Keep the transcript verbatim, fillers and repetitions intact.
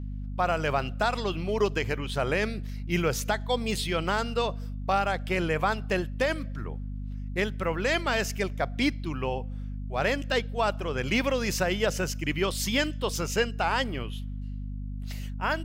para levantar los muros de Jerusalén y lo está comisionando para que levante el templo. El problema es que el capítulo cuarenta y cuatro del libro de Isaías se escribió ciento sesenta años antes